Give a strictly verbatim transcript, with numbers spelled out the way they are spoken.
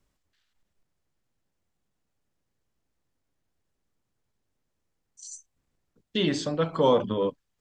Sì, sono d'accordo.